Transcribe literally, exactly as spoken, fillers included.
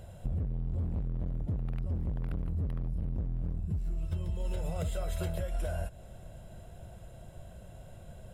Düşürdüm onu haşhaşlı kekle.